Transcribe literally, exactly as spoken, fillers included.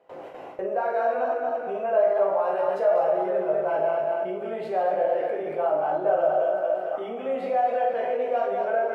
എന്താ കാരണം? നിങ്ങളെയൊക്കെ വരച്ച വരയിൽ നിന്നാൽ ഇംഗ്ലീഷുകാരുടെ ടെക്നിക്കാണ് നല്ലത്. ഇംഗ്ലീഷുകാരുടെ ടെക്നിക്കാണ് നിങ്ങളുടെ